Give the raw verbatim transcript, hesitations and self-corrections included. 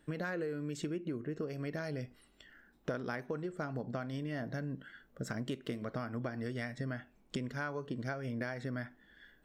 ไม่ได้เลยมีชีวิตอยู่ด้วยตัวเองไม่ได้เลยแต่หลายคนที่ฟังผมตอนนี้เนี่ยท่านภาษาอังกฤษเก่งกว่าตอนอนุบาลเยอะแยะใช่ไหมกินข้าวก็กินข้าวเองได้ใช่ไหม